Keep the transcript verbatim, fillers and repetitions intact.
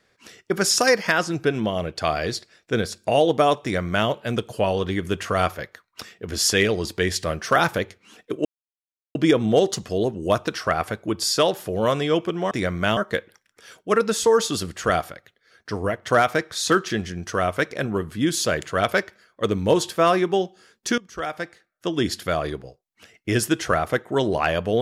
If a site hasn't been monetized, then it's all about the amount and the quality of the traffic. If a sale is based on traffic, it will be a multiple of what the traffic would sell for on the open market. The market. What are the sources of traffic? Direct traffic, search engine traffic, and review site traffic are the most valuable. Tube traffic, the least valuable. Is the traffic reliable